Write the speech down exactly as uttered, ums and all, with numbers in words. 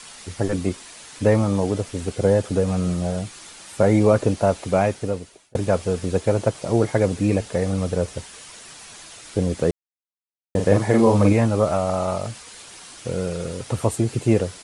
الحاجات دي دايما موجودة في الذكريات، ودايما آه، في أي وقت أنت بتبقى قاعد كده بترجع بذاكرتك، أول حاجة بتجيلك أيام المدرسة. كانت أيام كانت أيام حلوة ومليانة بقى آه، تفاصيل كتيرة.